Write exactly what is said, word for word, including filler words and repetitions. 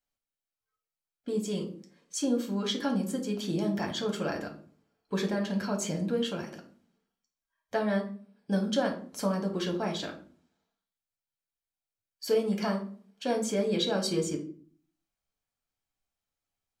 毕竟，幸福是靠你自己体验感受出来的，不是单纯靠钱堆出来的。当然，能赚从来都不是坏事儿。所以你看，赚钱也是要学习的。